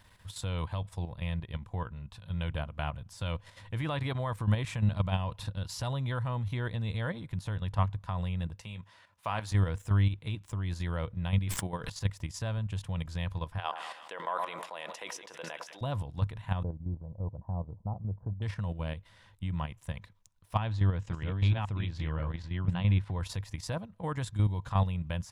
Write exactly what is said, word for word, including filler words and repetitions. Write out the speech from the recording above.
so helpful and important, no doubt about it. So if you'd like to get more information about uh, selling your home here in the area, you can certainly talk to Colleen and the team. five oh three, eight three oh, nine four six seven. Just one example of how their marketing plan takes it to the next level. Look at how they're using open houses, not in the traditional way you might think. five oh three, eight three oh, nine four six seven, or just Google Colleen Benson.